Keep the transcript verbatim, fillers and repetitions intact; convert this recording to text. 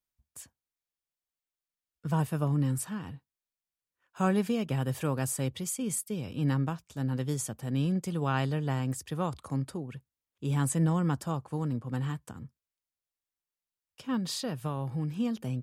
Varför var hon ens här? Harley Vega hade frågat sig precis det innan butlern hade visat henne in till Wyler Langs privatkontor i hans enorma takvåning på Manhattan. Kanske var hon helt enkelt